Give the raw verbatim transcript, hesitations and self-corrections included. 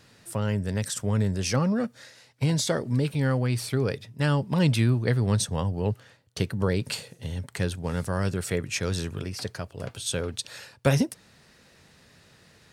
find the next one in the genre and start making our way through it. Now, mind you, every once in a while we'll take a break and because one of our other favorite shows has released a couple episodes. But I think